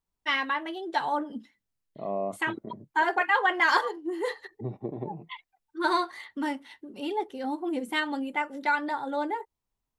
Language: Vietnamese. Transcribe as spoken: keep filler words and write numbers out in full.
mà bán bánh tráng trộn. Ờ. Xong tới quán đó quán nợ. Ờ, mà ý là kiểu không hiểu sao mà người ta cũng cho nợ luôn á.